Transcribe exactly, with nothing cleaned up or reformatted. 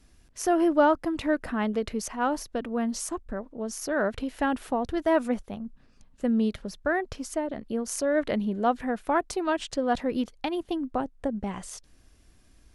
So he welcomed her kindly to his house, but when supper was served, he found fault with everything. The meat was burnt, he said, and ill served, and he loved her far too much to let her eat anything but the best.